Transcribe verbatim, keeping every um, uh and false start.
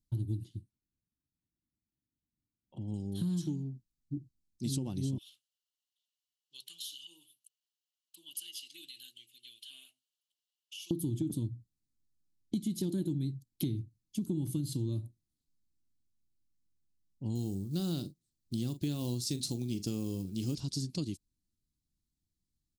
他的问题。哦，出，你说吧，你说。我当时候跟我在一起六年的女朋友，她说走就走，一句交代都没给，就跟我分手了。哦，那你要不要先从你的你和他之间到底